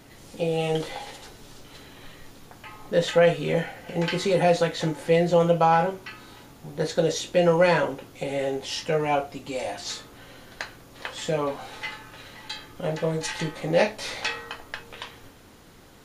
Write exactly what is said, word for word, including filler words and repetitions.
and this right here, and you can see it has like some fins on the bottom. That's going to spin around and stir out the gas. So I'm going to connect